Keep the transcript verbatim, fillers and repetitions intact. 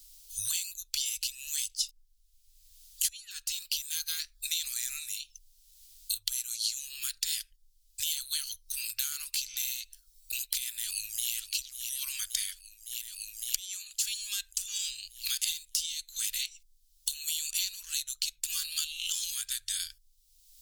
wen gupye ki ngwec. Cwiny latin kinaga nino enoni obedo yom matek ni eweko kum dano ki lee mukene umyel ki luoro matek. Pi yom cwiny madwong ma en tye kwede omiyo en oredo ki dwon malong'o adada.